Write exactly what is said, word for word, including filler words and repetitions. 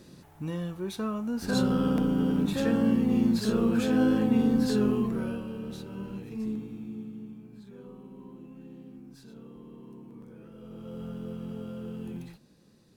Never saw the sun shining so, shining so bright. Things going so right.